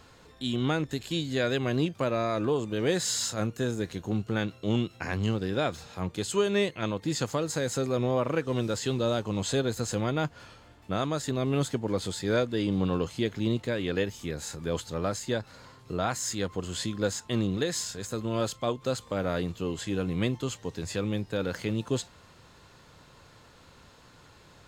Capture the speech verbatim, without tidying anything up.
y mantequilla de maní para los bebés antes de que cumplan un año de edad. Aunque suene a noticia falsa, esa es la nueva recomendación dada a conocer esta semana, nada más y nada menos que por la Sociedad de Inmunología Clínica y Alergias de Australasia, la ASIA por sus siglas en inglés. Estas nuevas pautas para introducir alimentos potencialmente alergénicos